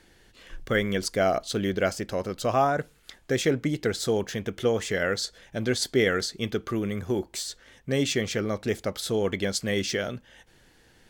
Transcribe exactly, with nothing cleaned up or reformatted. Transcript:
På engelska så lyder det citatet så här: They shall beat their swords into plowshares and their spears into pruning hooks. Nation shall not lift up sword against nation.